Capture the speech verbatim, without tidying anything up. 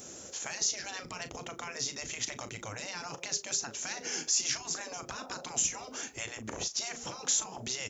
Fait si je n'aime pas les protocoles, les idées fixes, les copier-coller, alors qu'est-ce que ça te fait si Joselaine Pape, attention, et les bustiers Franck Sorbier?